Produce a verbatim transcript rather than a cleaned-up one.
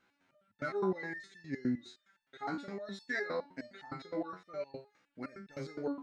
better ways to use content-aware scale and content-aware fill when it doesn't work